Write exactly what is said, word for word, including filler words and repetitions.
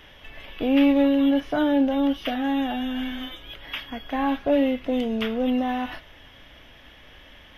Even the sun don't shine. I got faith in you and I.